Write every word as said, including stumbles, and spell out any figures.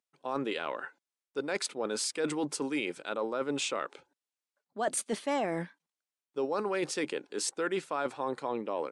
On the hour. The next one is scheduled to leave at eleven sharp. What's the fare? The one-way ticket is thirty-five Hong Kong dollars.